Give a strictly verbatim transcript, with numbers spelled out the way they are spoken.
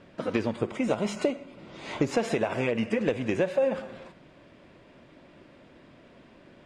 des entreprises à rester. Et ça, c'est la réalité de la vie des affaires.